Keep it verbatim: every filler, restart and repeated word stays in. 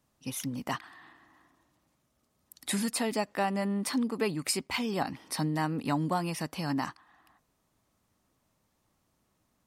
겠습니다. 주수철 작가는 천구백육십팔 년 전남 영광에서 태어나